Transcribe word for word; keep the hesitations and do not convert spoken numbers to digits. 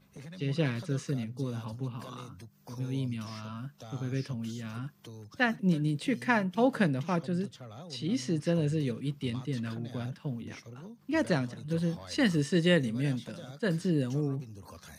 接下来这四年过得好不好啊？有没有疫苗啊？会不会被统一啊？但你你去看 token 的话，就是其实真的是有一点点的无关痛痒啦。应该这样讲，就是现实世界里面的政治人物